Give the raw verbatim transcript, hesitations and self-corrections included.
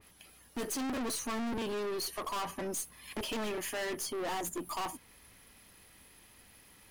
The timber was formerly used for coffins and occasionally referred to as the coffin.